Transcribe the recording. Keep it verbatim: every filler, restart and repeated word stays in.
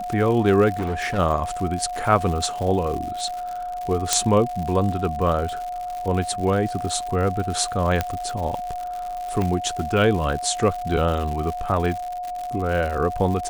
The old irregular shaft with its cavernous hollows, where the smoke blundered about on its way to the square bit of sky at the top, from which the daylight struck down with a pallid glare upon the